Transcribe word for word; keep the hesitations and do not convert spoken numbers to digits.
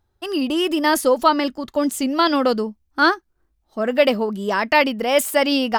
ಏನ್ ಇಡೀ ದಿನ ಸೋಫಾ ಮೇಲ್ ಕೂತ್ಕೊಂಡ್ ಸಿನ್ಮಾ ನೋಡೋದು, ಆಂ? ಹೊರ್ಗಡೆ ಹೋಗಿ ಆಟಾಡಿದ್ರೆ ಸರಿ ಈಗ!